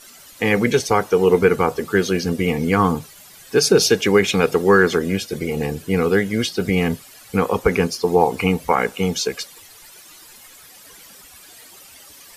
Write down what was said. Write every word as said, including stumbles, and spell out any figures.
And we just talked a little bit about the Grizzlies and being young. This is a situation that the Warriors are used to being in. You know, they're used to being, you know, up against the wall, game five, game six.